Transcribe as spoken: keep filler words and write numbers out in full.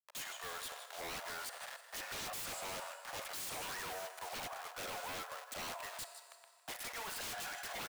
tubers or bloggers, they made somewhat professorial, for lack of a better word, like Dawkins. I think it was actually toward